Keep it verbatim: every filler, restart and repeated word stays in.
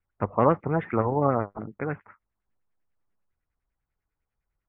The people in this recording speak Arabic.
طب خلاص ماشي لو هو كده.